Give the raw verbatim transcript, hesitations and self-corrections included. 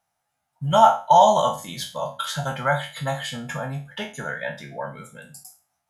Not all of these books have a direct connection to any particular anti-war movement.